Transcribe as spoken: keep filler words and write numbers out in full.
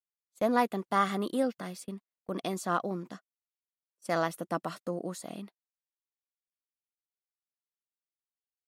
Sen laitan päähäni iltaisin, kun en saa unta. Sellaista tapahtuu usein.